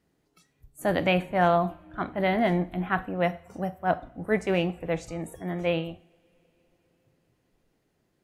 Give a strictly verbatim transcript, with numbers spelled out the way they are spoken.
so that they feel confident and, and happy with, with what we're doing for their students, and then they